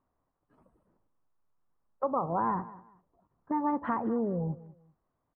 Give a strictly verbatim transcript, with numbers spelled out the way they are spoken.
ก็บอกว่าแม่ไหว้พระอยู่